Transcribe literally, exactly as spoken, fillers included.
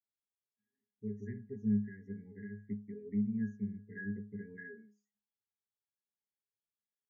L'exemple és una casa amb el gràfic i la línia són un parell de paral·lels.